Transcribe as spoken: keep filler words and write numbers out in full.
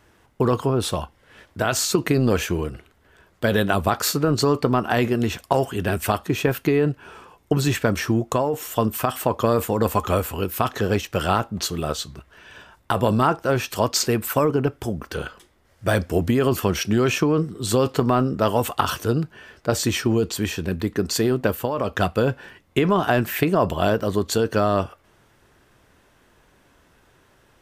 oder größer. Das zu Kinderschuhen. Bei den Erwachsenen sollte man eigentlich auch in ein Fachgeschäft gehen, um sich beim Schuhkauf von Fachverkäufer oder Verkäuferin fachgerecht beraten zu lassen. Aber merkt euch trotzdem folgende Punkte. Beim Probieren von Schnürschuhen sollte man darauf achten, dass die Schuhe zwischen dem dicken Zeh und der Vorderkappe immer ein Fingerbreit, also circa